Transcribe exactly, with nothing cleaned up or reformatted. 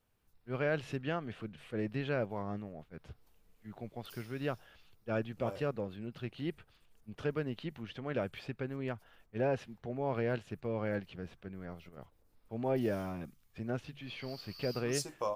Le Real, c'est bien, mais il fallait déjà avoir un nom, en fait. Tu comprends ce que je veux dire? Il aurait dû Ouais. partir dans une autre équipe, une très bonne équipe, où justement il aurait pu s'épanouir. Et là, c'est- pour moi, au Real, c'est pas au Real qui va s'épanouir, ce joueur. Pour moi, il y a... c'est une institution, c'est Je cadré. sais pas.